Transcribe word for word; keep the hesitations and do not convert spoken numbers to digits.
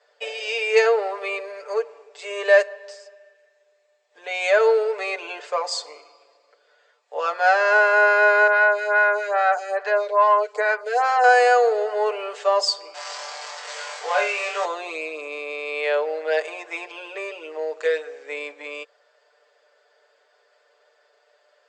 يوم أجلت ليوم الفصل وما أدراك ما يوم الفصل ويل يومئذ للمكذبين.